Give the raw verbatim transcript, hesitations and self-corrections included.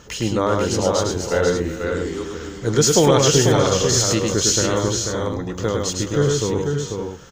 P nine is also very, very open. And this phone actually has a speaker sound when you play on speakers, so